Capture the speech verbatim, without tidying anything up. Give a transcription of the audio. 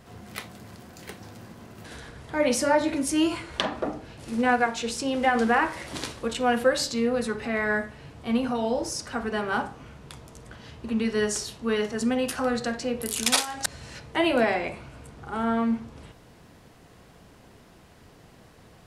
Alrighty, so as you can see, you've now got your seam down the back. What you want to first do is repair any holes, cover them up. You can do this with as many colors duct tape that you want. Anyway, um,